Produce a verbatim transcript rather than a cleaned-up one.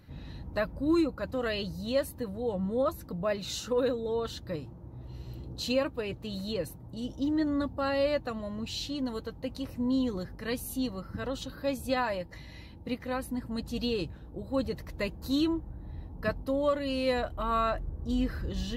Такую, которая ест его мозг большой ложкой. Черпает и ест. И именно поэтому мужчины вот от таких милых, красивых, хороших хозяек, прекрасных матерей уходят к таким, которые а, их жизнь